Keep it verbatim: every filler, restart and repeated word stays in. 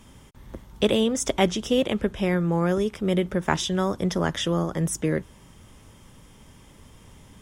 It aims to educate and prepare morally committed professional, intellectual, and spiritual